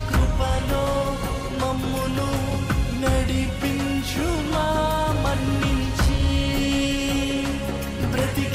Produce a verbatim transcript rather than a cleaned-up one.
కృపలో మమ్మును నడిపించుమా మన్నించి